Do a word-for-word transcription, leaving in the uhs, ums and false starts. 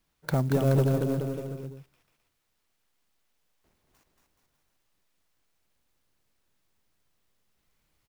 Cambiando de...